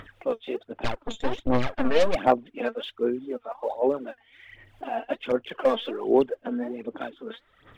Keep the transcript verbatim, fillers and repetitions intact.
plugs you to the petrol station, and then you have you have a school, you have a hall, and a, a church across the road, and then you have a council